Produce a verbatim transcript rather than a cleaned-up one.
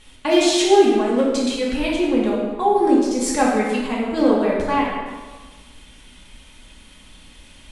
I assure you I looked into your pantry window only to discover if you had a Willow-ware platter.